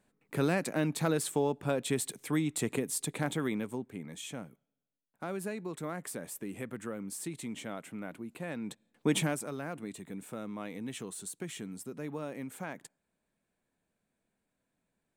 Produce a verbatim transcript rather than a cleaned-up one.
Colette and Telesphore purchased three tickets to Katerina Vulpina's show. I was able to access the Hippodrome's seating chart from that weekend, which has allowed me to confirm my initial suspicions that they were, in fact,